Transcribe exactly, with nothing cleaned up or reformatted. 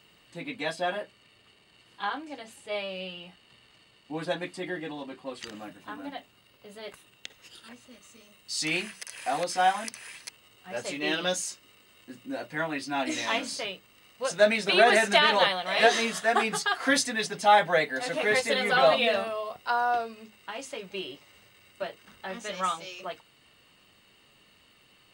take a guess at it? I'm gonna say... What was that, McTigger? Get a little bit closer to the microphone. I'm then. gonna... Is it... I say C. C? Ellis Island? I That's unanimous? It's, apparently it's not unanimous. I say... What? So that means the B redhead in the middle. Island, right? That means that means Kristen is the tiebreaker. Okay, so Kristen, Kristen you go. You. Um, I say B, but I've I been wrong. C. Like